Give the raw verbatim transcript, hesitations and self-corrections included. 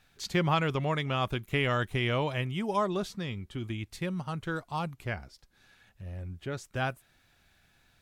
It's Tim Hunter, the Morning Mouth at K R K O, and you are listening to the Tim Hunter Oddcast. And just that